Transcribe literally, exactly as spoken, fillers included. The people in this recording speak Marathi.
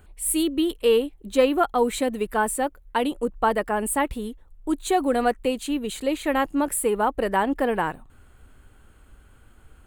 सीबीए जैवऔषध विकासक आणि उत्पादकांसाठी उच्च गुणवत्तेची विश्लेषणात्मक सेवा प्रदान करणार